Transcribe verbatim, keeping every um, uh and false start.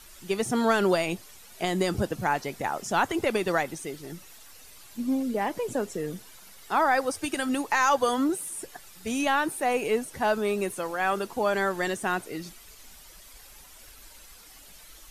give it some runway, and then put the project out. So I think they made the right decision. Mm-hmm. Yeah, I think so too. All right. Well, speaking of new albums, Beyonce is coming. It's around the corner. Renaissance is